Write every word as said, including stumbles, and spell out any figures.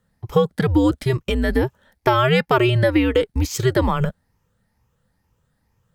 ഭോക്തൃബോധ്യം എന്നത് താഴെ പറയുന്നവയുടെ മിശ്രിതമാണ്